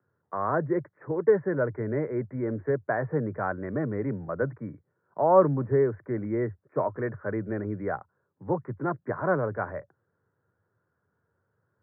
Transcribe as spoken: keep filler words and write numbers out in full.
آج ایک چھوٹے سے لڑکے نے اے ٹی ایم سے پیسے نکالنے میں میری مدد کی اور مجھے اس کے لیے چاکلیٹ خریدنے نہیں دیا۔ وہ کتنا پیارا لڑکا ہے۔